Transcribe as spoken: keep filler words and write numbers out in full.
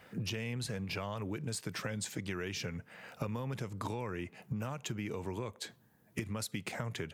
James and John witnessed the Transfiguration, a moment of glory not to be overlooked. It must be counted